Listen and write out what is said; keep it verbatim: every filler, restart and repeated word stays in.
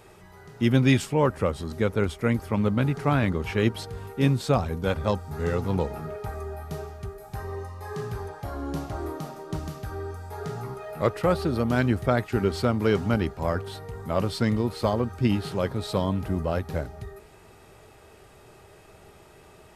Even these floor trusses get their strength from the many triangle shapes inside that help bear the load. A truss is a manufactured assembly of many parts, not a single solid piece like a sawn two by ten.